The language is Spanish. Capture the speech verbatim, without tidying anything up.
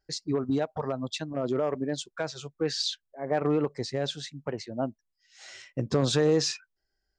y volvía por la noche a Nueva York a dormir en su casa. Eso pues haga ruido lo que sea, eso es impresionante. Entonces,